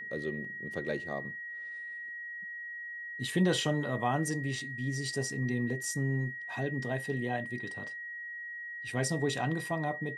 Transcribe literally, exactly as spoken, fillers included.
also im, im Vergleich haben. Ich finde das schon äh, Wahnsinn, wie, wie sich das in dem letzten halben, dreiviertel Jahr entwickelt hat. Ich weiß noch, wo ich angefangen habe mit